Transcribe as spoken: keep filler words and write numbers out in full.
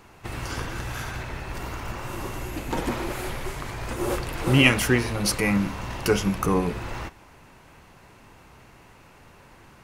Me and trees in this game doesn't go